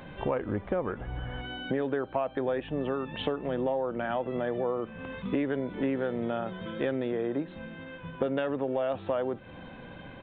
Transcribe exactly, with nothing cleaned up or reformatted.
quite recovered. Mule deer populations are certainly lower now than they were even, even uh, in the eighties, but nevertheless I would